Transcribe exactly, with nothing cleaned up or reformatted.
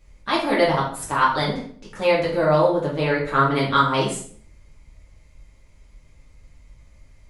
I've heard about Scotland, declared the girl with the very prominent eyes.